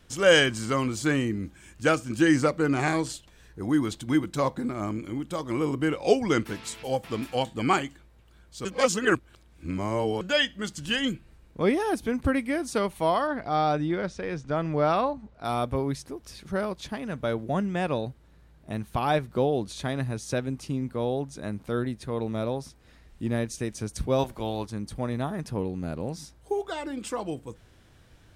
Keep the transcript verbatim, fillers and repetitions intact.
Sledge is on the scene. Justin Jay's up in the house, and we was we were talking um and we were talking a little bit of Olympics off the off the mic. So let's hear no date, Mister G. Well, yeah, it's been pretty good so far. Uh, the U S A has done well, uh, but we still trail China by one medal and five golds. China has seventeen golds and thirty total medals. The United States has twelve golds and twenty-nine total medals. Who got in trouble for